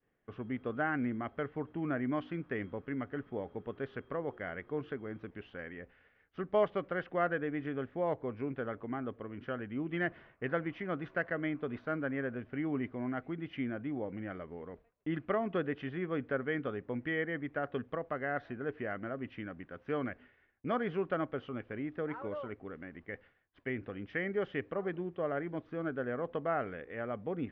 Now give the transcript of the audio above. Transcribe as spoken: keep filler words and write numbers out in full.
Ho subito danni, ma per fortuna rimossi in tempo prima che il fuoco potesse provocare conseguenze più serie. Sul posto tre squadre dei Vigili del Fuoco, giunte dal comando provinciale di Udine e dal vicino distaccamento di San Daniele del Friuli, con una quindicina di uomini al lavoro. Il pronto e decisivo intervento dei pompieri ha evitato il propagarsi delle fiamme alla vicina abitazione. Non risultano persone ferite o ricorse alle cure mediche. Spento l'incendio, si è provveduto alla rimozione delle rotoballe e alla bonifica